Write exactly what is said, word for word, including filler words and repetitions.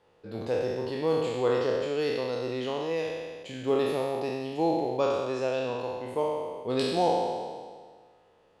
Donc tu as tes Pokémon, tu dois les capturer, tu en as des légendaires, tu dois les faire monter de niveau pour battre des arènes encore plus fortes. Honnêtement,